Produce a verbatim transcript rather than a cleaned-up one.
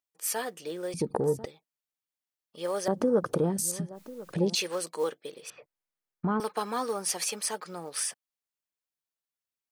отца длилось годы. Его затылок трясся, плечи его сгорбились. Мало-помалу он совсем согнулся.